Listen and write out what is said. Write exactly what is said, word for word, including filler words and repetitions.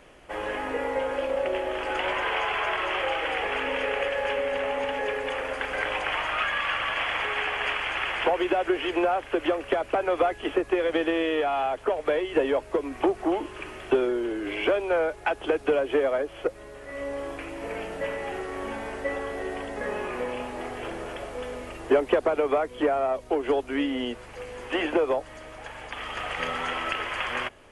Formidable gymnaste Bianca Panova qui s'était révélée à Corbeil, d'ailleurs comme beaucoup de jeunes athlètes de la G R S. Bianca Panova qui a aujourd'hui dix-neuf ans.